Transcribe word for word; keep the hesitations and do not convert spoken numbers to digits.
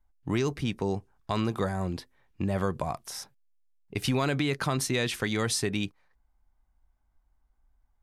Real people, on the ground, never bots. If you want to be a concierge for your city,